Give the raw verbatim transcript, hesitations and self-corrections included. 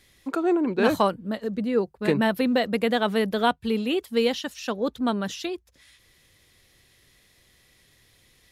קרין, אני מדייק. נכון, בדיוק. כן. מהווים בגדר עבירה פלילית, ויש אפשרות ממשית